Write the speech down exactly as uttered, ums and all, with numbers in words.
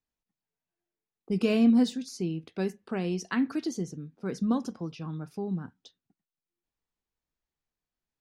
The game has received both praise and criticism for its multiple genre format.